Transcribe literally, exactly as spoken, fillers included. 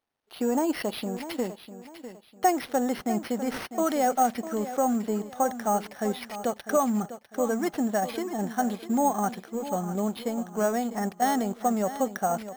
Q and A sessions too. Thanks for listening to this audio article from the podcast host dot com. For the written version and hundreds more articles on launching, growing and earning from your podcast,